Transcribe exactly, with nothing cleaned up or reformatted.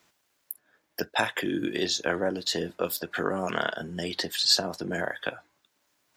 The pacu is a relative of the piranha and native to South America.